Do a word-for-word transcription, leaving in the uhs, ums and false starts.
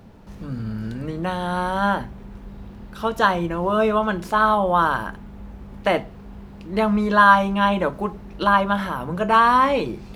อืมนี่นาเข้าใจนะเว้ยว่ามันเศร้าอ่ะแต่ยังมีไลน์ไงเดี๋ยวกูไลน์มาหามึงก็ได้